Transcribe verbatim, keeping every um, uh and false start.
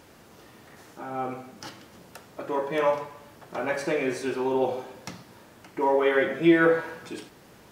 Um, a door panel. Uh, next thing is there's a little doorway right in here. Just